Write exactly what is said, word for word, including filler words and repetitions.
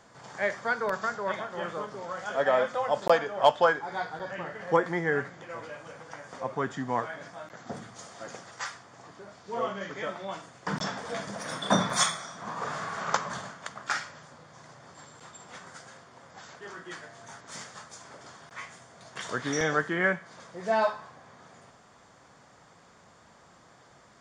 Hey, front door, front door, front door's open. I got it. I'll plate it. I'll plate it. I got, I got front. Plate me here. I'll plate you, Mark. What do I make? Get him one. Ricky in, Ricky in. He's out.